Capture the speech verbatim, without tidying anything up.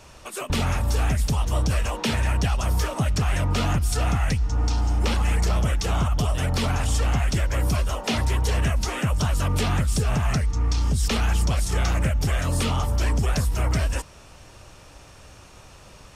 Some bad things pop a little bit and now I feel like I am lapsing. Only going up, only crashing. Hit me for the work and didn't realize I'm dancing. Scratch my skin, it peels off me, whispering this.